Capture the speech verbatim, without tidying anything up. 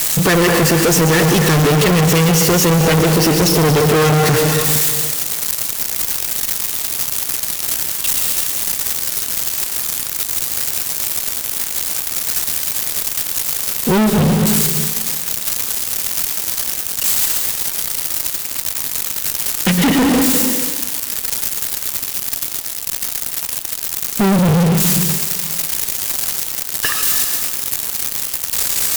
un par de cositas allá y también que me enseñes tú a hacer un par de cositas para yo probar acá. Uh-huh.